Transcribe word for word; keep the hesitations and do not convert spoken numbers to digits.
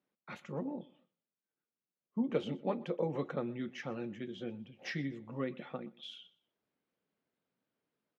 After all, who doesn't want to overcome new challenges and achieve great heights?